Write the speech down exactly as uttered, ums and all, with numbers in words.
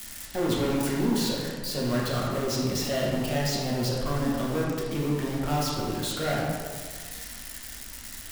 "I was waiting for you, sir," said Murtaugh, raising his head and casting at his opponent a look that it would be impossible to describe.